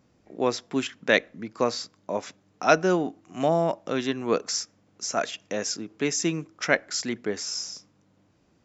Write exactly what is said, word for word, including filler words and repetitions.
was pushed back because of other more urgent works such as replacing track sleepers